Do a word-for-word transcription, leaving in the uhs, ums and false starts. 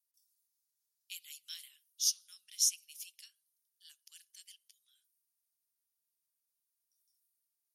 En aymara, su nombre significa la puerta del puma.